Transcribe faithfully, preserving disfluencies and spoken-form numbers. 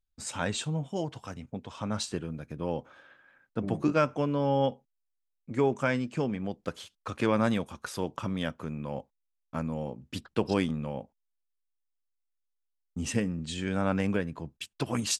最初の方とかにほんと話してるんだけど、だうん。僕がこの業界に興味持ったきっかけは何を隠そう神谷くんの、あの、ビットコインのにせんじゅうななねんぐらいにこうビットコイン知っ